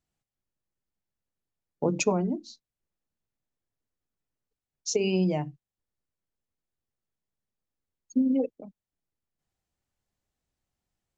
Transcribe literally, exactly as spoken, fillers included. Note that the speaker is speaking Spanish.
¿Ocho años? Sí, ya. Sí,